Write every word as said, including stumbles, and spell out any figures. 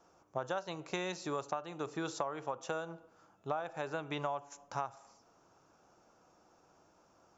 But just in case you were starting to feel sorry for Chen, life hasn't been all tough.